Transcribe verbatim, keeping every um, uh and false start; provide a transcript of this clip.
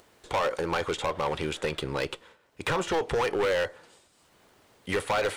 part, and Mike was talking about when he was thinking, like, it comes to a point where your fight or